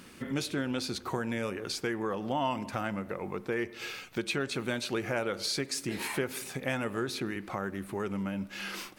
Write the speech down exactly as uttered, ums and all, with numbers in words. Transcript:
Mister and Missus Cornelius, they were a long time ago, but they, the church eventually had a sixty-fifth anniversary party for them, and